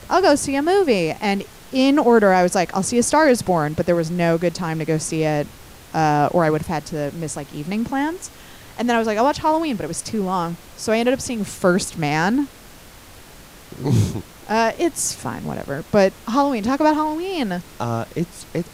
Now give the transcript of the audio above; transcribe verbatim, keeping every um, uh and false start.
I'll go see a movie. And in order, I was like, I'll see A Star Is Born, but there was no good time to go see it, uh, or I would have had to miss like evening plans. And then I was like, I'll watch Halloween, but it was too long. So I ended up seeing First Man. uh, it's fine, whatever. But Halloween, talk about Halloween. Uh, it's it's